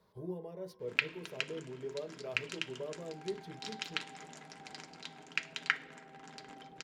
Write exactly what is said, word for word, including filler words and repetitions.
હું અમારા સ્પર્ધકો સામે મૂલ્યવાન ગ્રાહકો ગુમાવવા અંગે ચિંતિત છું.